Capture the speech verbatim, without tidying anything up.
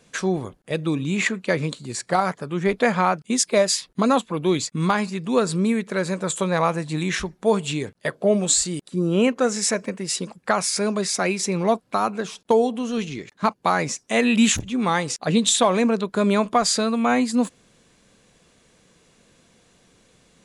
Chuva é do lixo que a gente descarta do jeito errado e esquece. Manaus produz mais de duas mil e trezentas toneladas de lixo por dia. É como se quinhentas e setenta e cinco caçambas saíssem lotadas todos os dias. Rapaz, é lixo demais. A gente só lembra do caminhão passando, mas não